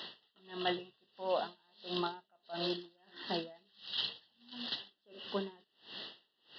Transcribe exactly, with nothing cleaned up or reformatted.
Namalingki po ang ating mga kapamilya. Ayan. Check po natin.